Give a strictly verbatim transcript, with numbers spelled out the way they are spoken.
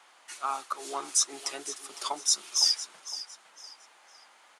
Ark once intended for Thompsons.